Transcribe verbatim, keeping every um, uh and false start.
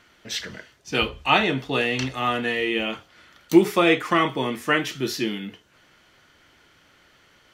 instrument. So I am playing on a uh, Buffet Crampon French bassoon.